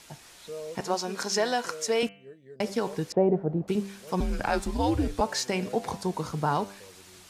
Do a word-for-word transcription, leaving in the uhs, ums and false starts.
Het was een gezellig tweetje op de tweede verdieping van een uit rode baksteen opgetrokken gebouw